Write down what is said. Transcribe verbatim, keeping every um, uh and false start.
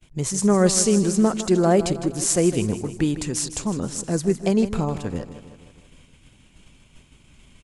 Missus Norris seemed as much delighted with the saving it would be to Sir Thomas as with any part of it.